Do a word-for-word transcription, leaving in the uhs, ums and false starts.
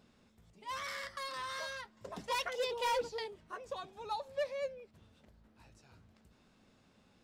Ah! Weg hier, Kerlchen! Hans, wo laufen wir hin? Alter.